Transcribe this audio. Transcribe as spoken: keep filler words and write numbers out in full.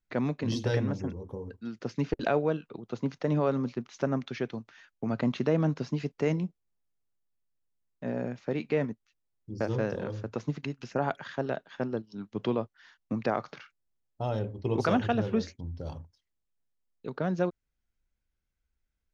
كان ممكن مش ده كان دايما مثلا بيبقى قوي. التصنيف الأول والتصنيف التاني هو اللي بتستنى متوشتهم، وما كانش دايما التصنيف التاني آه، فريق جامد. ف- ف- بالظبط اه. فالتصنيف الجديد بصراحة خلى خلى البطولة ممتعة أكتر. اه، هي البطولة وكمان بصراحة خلى كده بقت فلوس، ممتعة أكتر. وكمان زود